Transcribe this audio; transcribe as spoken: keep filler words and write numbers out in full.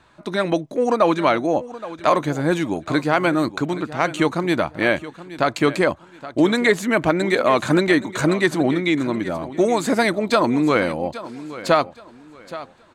또 그냥 뭐 꽁으로 나오지 말고 따로 계산해주고 그렇게 하면은 그분들 다 기억합니다. 예, 다 기억해요. 오는 게 있으면 받는 게 어, 가는 게 있고 가는 게 있으면 오는 게 있는 겁니다. 꽁은 세상에 공짜는 없는 거예요. 자.